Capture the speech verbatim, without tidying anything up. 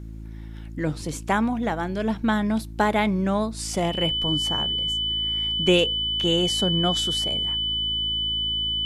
Nos estamos lavando las manos para no ser responsables de que eso no suceda.